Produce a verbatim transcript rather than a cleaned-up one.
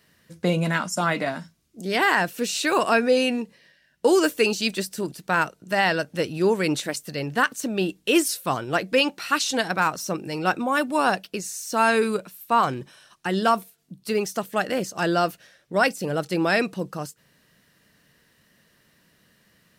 being an outsider. Yeah, for sure. I mean, all the things you've just talked about there, like, that you're interested in, that to me is fun. Like being passionate about something. Like my work is so fun. I love doing stuff like this. I love writing. I love doing my own podcast.